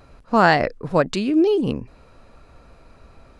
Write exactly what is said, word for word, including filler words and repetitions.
Why, what do you mean?